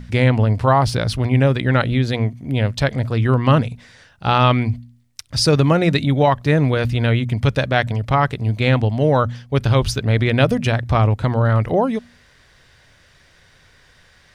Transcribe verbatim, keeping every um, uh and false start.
gambling process when you know that you're not using, you know, technically your money. Um, So the money that you walked in with, you know, you can put that back in your pocket and you gamble more with the hopes that maybe another jackpot will come around, or you'll